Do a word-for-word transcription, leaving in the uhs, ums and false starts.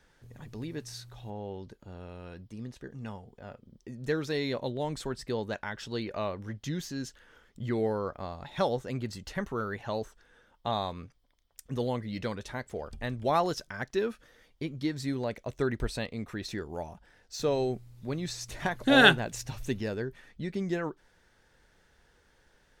I believe it's called uh, Demon Spirit. No, uh, there's a, a longsword skill that actually uh, reduces your uh, health and gives you temporary health um, the longer you don't attack for. And while it's active, it gives you like a thirty percent increase to your raw. So when you stack all of that stuff together, you can get a...